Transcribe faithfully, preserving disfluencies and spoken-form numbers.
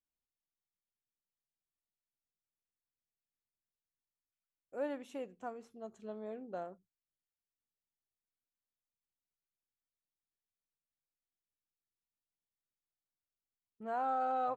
Öyle bir şeydi. Tam ismini hatırlamıyorum da. Ne